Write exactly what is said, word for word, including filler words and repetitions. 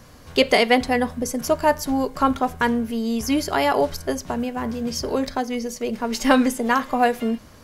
Gebt da eventuell noch ein bisschen Zucker zu. Kommt drauf an, wie süß euer Obst ist. Bei mir waren die nicht so ultra süß, deswegen habe ich da ein bisschen nachgeholfen.